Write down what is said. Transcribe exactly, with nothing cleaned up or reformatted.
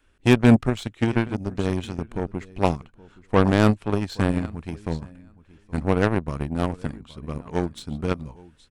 He had been persecuted in the days of the popish plot, for manfully saying what he thought, and what everybody now thinks about oaths and Bedloe.